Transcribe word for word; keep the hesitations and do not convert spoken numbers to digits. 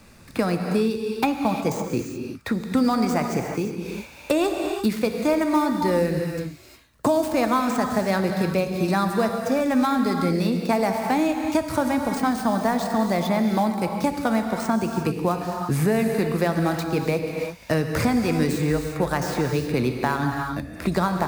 qui ont été incontestés. Tout, tout le monde les a acceptés. Et il fait tellement de conférences à travers le Québec, il envoie tellement de données qu'à la fin, quatre-vingts pour cent du sondage Sondagem montre que quatre-vingts pour cent des Québécois veulent que le gouvernement du Québec euh, prenne des mesures pour assurer que l'épargne, une plus grande